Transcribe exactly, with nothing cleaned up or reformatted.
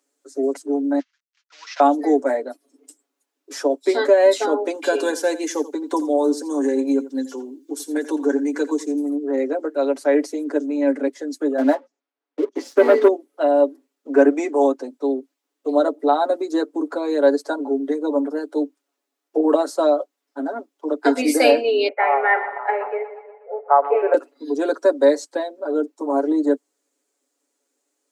Sports room में वो शाम को हो पाएगा। शॉपिंग का है, शॉपिंग का तो ऐसा है कि शॉपिंग तो मॉल्स में हो जाएगी अपने, तो उसमें तो गर्मी का कोई सीन नहीं रहेगा। बट अगर साइट सीइंग करनी है, अट्रैक्शंस पे जाना है, तो इस समय तो आ, गर्मी बहुत है। तो तुम्हारा प्लान अभी जयपुर का या राजस्थान घूमने का बन रहा है, तो थोड़ा सा है ना, थोड़ा पेचीदा है। नहीं है टाइम, आई गेस। हाँ, मुझे लग, मुझे लगता है बेस्ट टाइम अगर तुम्हारे लिए जब